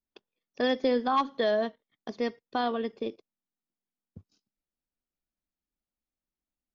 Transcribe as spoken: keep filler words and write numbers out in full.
Stimulating laughter as they pirouetted.